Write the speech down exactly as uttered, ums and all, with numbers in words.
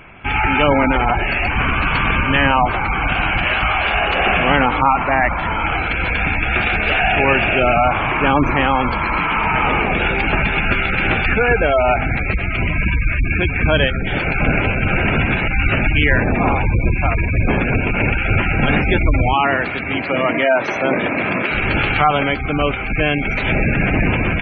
going up. Now we're going to hop back towards uh, downtown. Could uh, could cut it here. Oh, I'll just get some water at the depot, I guess. That probably makes the most sense.